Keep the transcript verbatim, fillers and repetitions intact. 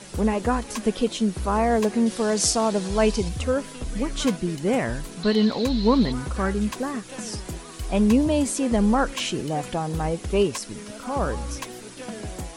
When I got to the kitchen fire looking for a sod of lighted turf, what should be there but an old woman carding flax? And you may see the marks she left on my face with the cards.